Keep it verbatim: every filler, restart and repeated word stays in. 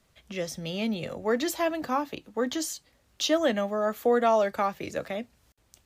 Just me and you. We're just having coffee. We're just chilling over our four dollar coffees, okay?